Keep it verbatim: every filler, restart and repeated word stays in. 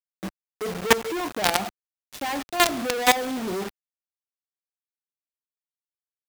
उद्देश्यों का सार्थक जवाब हो